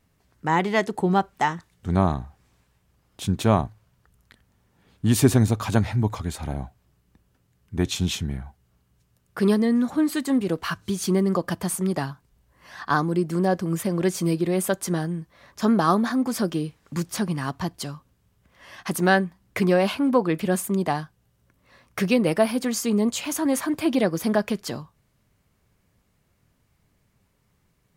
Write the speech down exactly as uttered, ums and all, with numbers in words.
말이라도 고맙다. 누나, 진짜 이 세상에서 가장 행복하게 살아요. 내 진심이에요. 그녀는 혼수 준비로 바삐 지내는 것 같았습니다. 아무리 누나 동생으로 지내기로 했었지만 전 마음 한구석이 무척이나 아팠죠. 하지만 그녀의 행복을 빌었습니다. 그게 내가 해줄 수 있는 최선의 선택이라고 생각했죠.